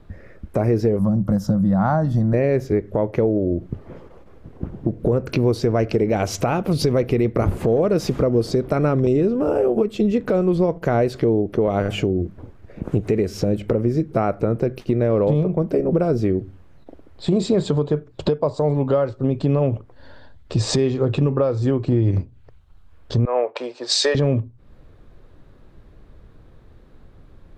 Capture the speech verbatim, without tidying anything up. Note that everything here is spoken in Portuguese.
tá reservando para essa viagem, né? Qual que é o, o quanto que você vai querer gastar, você vai querer ir para fora, se para você tá na mesma, eu vou te indicando os locais que eu, que eu acho interessante para visitar, tanto aqui na Europa sim. quanto aí no Brasil. Sim, sim, se eu vou ter, ter passar uns lugares para mim que não, que seja aqui no Brasil, que, que não, que, que sejam